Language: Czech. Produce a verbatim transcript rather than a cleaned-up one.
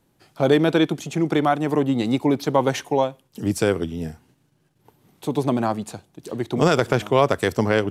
Hledejme tedy tu příčinu primárně v rodině, nikoli třeba ve škole? Více je v rodině. Co to znamená více? Teď, abych tomu no ne, tak ta škola také v tom hraje